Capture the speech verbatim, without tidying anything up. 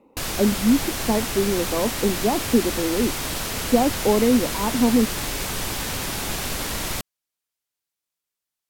and you can start seeing results in just two to three weeks. Just order your at-home